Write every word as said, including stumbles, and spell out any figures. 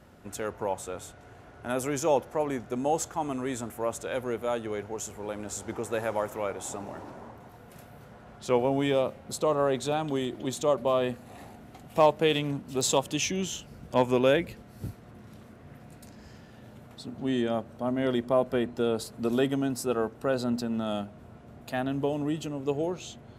entire process. And as a result, probably the most common reason for us to ever evaluate horses for lameness is because they have arthritis somewhere. So when we uh, start our exam, we, we start by palpating the soft tissues of the leg. So we uh, primarily palpate the, the ligaments that are present in the cannon bone region of the horse.